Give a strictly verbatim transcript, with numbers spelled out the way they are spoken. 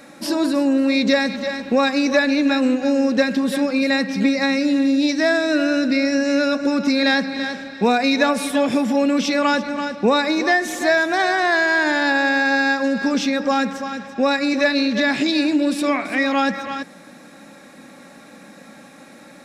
زوجت وإذا الموءودة سئلت بأي ذنب قتلت وإذا الصحف نشرت وإذا السماء كشطت وإذا الجحيم سعرت